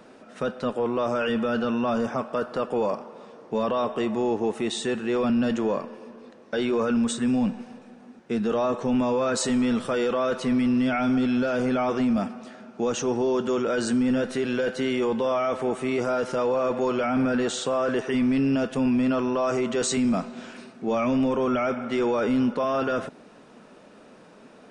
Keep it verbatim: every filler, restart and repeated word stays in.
فاتقوا الله عباد الله حق التقوى وراقبوه في السر والنجوى. أيها المسلمون، إدراك مواسم الخيرات من نعم الله العظيمة وشهود الأزمنة التي يضاعف فيها ثواب العمل الصالح منة من الله جسيمة، وعمر العبد وإن طال